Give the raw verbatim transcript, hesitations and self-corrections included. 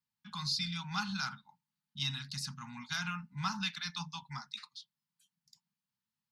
el concilio más largo y en el que se promulgaron más decretos dogmáticos.